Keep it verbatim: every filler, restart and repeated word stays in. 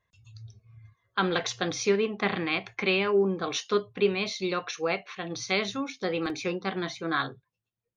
Amb l'expansió d'Internet crea un dels tot primers llocs web francesos de dimensió internacional.